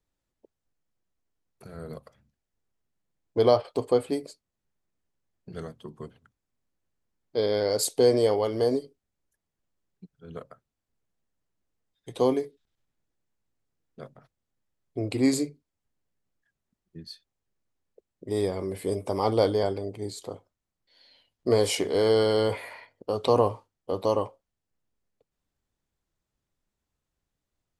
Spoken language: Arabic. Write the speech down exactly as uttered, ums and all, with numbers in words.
آه لا. بيلعب في التوب فايف ليجز. بيلعب توب فايف. آه، اسباني او الماني؟ لا. ايطالي؟ لا. انجليزي؟ إيزي. ايه يا عم، في انت معلق ليه على الانجليزي طيب؟ ماشي. آه يا ترى يا ترى